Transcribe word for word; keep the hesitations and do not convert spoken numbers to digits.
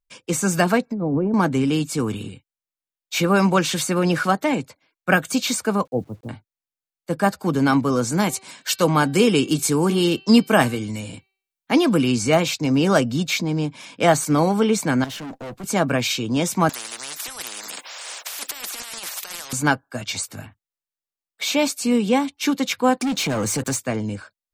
и создавать новые модели и теории. Чего им больше всего не хватает? Практического опыта. Так откуда нам было знать, что модели и теории неправильные? Они были изящными и логичными и основывались на нашем опыте обращения с моделями и теориями. Считается, на них стоял знак качества. К счастью, я чуточку отличалась от остальных.